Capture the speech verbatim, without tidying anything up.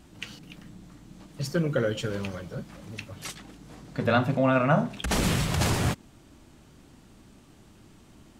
Esto nunca lo he hecho de momento, ¿eh? Nunca. ¿Que te lance como una granada?